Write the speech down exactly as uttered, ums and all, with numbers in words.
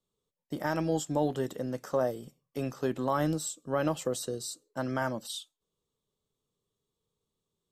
The animals molded in the clay include lions, rhinoceroses, and mammoths.